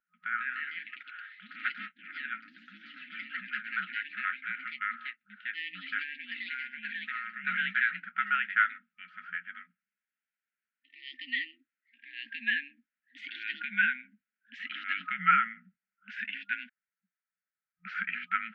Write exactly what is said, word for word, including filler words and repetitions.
Quand même, c'est évident. Quand même, c'est évident. C'est évident.